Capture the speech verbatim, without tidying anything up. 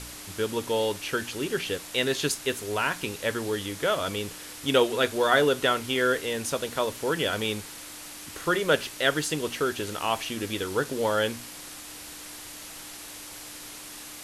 biblical church leadership, and it's just it's lacking everywhere you go. I mean, you know, like where I live down here in Southern California, I mean, pretty much every single church is an offshoot of either Rick Warren